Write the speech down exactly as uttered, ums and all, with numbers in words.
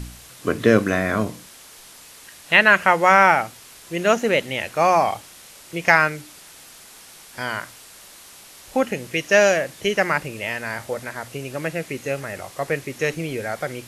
เหมือนเดิมแล้วแนะนำครับว่า Windows สิบเอ็ดเนี่ยก็มีการอ่าพูดถึงฟีเจอร์ที่จะมาถึงในอนาคตนะครับจริงๆก็ไม่ใช่ฟีเจอร์ใหม่หรอกก็เป็นฟีเจอร์ที่มีอยู่แล้วแต่มี